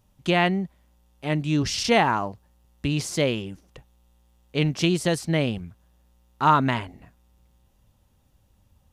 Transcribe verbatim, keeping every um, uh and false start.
again, and you shall be saved. In Jesus' name, amen.